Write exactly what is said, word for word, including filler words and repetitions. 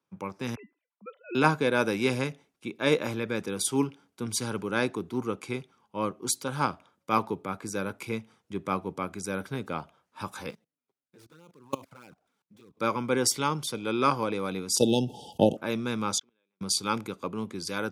پڑھتے ہیں، اللہ کا ارادہ یہ ہے کہ اے اہل بیت رسول تم سے ہر برائی کو دور رکھے اور اس طرح پاک و پاکیزہ رکھے جو پاک و پاکیزہ رکھنے کا حق ہے۔ اس بنا پر وہ افراد جو پیغمبر اسلام صلی اللہ علیہ وآلہ وسلم اور ائمہ معصومین علیہ السلام کے قبروں کی زیارت